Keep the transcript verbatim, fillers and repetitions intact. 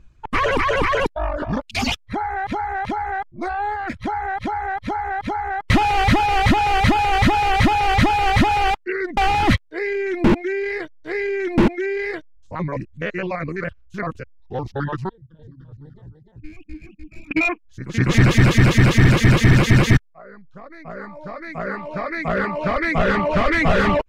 Family, get your line, look at it. Start it. Or for my friend. I am coming, I am coming, I am coming, I am coming, I am coming, I am